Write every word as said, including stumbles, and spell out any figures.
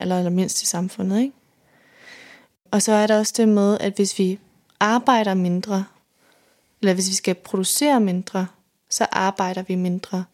eller, eller mindst i samfundet, ikke? Og så er der også det med, at hvis vi arbejder mindre, eller hvis vi skal producere mindre, så arbejder vi mindre.